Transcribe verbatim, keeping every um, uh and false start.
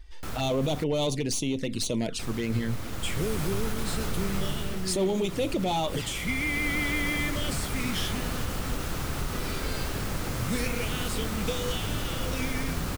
Uh, Rebecca Wells, good to see you. Thank you so much for being here. So when we think about